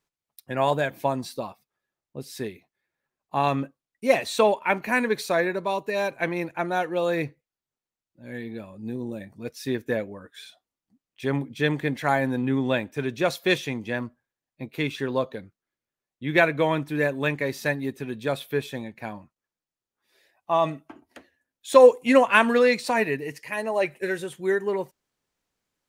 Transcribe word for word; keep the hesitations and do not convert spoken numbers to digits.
and all that fun stuff. Let's see. Um, yeah, so I'm kind of excited about that. I mean, I'm not really. There you go. New link. Let's see if that works. Jim, Jim can try in the new link to the Just Fishing, Jim, in case you're looking. You got to go in through that link I sent you to the Just Fishing account. Um, so, you know, I'm really excited. It's kind of like there's this weird little